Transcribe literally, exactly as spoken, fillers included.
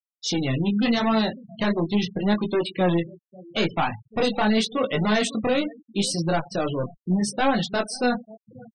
синия. Никога няма как да отидеш при някой, той ти каже, ей, това е. Прави това нещо, едно нещо прави и ще си здрав цял живот. Не става, нещата са